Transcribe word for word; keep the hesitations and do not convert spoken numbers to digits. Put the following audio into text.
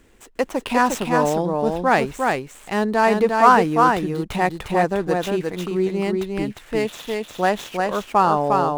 It's a casserole, it's a casserole with, rice, with rice, and I and defy, I defy you to detect, detect whether the chief, whether the chief ingredient, ingredient be fish, fish, flesh, flesh, or fowl. Or fowl.